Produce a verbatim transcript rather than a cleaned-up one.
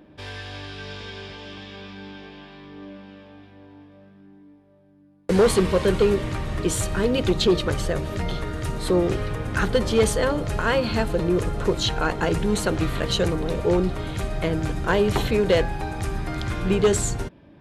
The most important thing is I need to change myself. So after G S L, I have a new approach. I, I do some reflection on my own, and I feel that leaders